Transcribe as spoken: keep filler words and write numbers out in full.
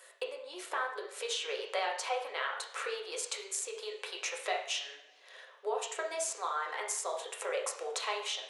In the Newfoundland fishery, they are taken out previous to incipient putrefaction, washed from their slime and salted for exportation.